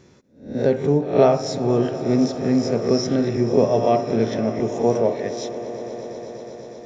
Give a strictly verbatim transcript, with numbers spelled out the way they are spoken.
The two class world Queens brings a personal Hugo Award collection up to four rockets.